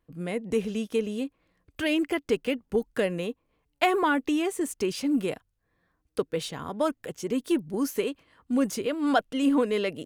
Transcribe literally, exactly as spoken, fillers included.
میں دہلی کے لیے ٹرین کا ٹکٹ بک کرنے M R T S station گیا تو پیشاب اور کچرے کی بو سے مجھے متلی ہونے لگی۔